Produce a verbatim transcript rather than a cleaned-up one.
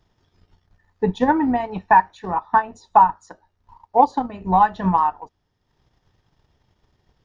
The German manufacturer Heinz Fahtze also made larger models.